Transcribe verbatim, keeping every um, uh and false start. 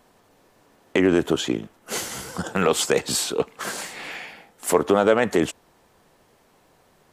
E gli ho detto sì, lo stesso. Fortunatamente il